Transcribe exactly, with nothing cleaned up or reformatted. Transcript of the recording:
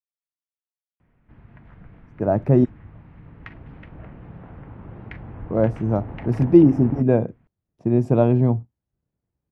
C'était la caille. Ouais, c'est ça. Mais c'est le pays, c'est le pays de la- c'est c'est la région.